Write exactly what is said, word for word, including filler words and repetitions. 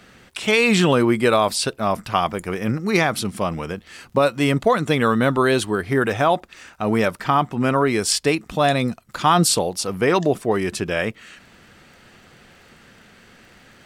Occasionally we get off off topic, and we have some fun with it. But the important thing to remember is we're here to help. Uh, we have complimentary estate planning consults available for you today.